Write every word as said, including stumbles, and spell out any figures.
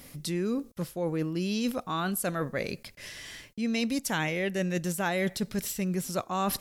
do before we leave on summer break. You may be tired and the desire to put things off